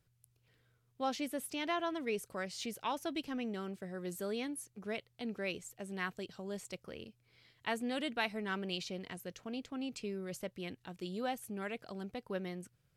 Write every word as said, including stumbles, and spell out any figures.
While she's a standout on the racecourse, she's also becoming known for her resilience, grit, and grace as an athlete holistically, as noted by her nomination as the twenty twenty-two recipient of the U S Nordic Olympic Women's